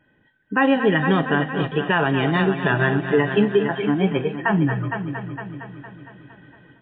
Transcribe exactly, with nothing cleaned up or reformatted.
Varias de las notas explicaban y analizaban las implicaciones del escándalo.